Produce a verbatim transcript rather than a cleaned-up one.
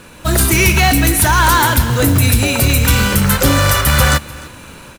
Sigue pensando en ti.